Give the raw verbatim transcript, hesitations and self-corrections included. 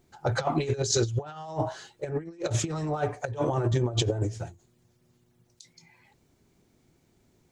accompany this as well, and really a feeling like I don't want to do much of anything.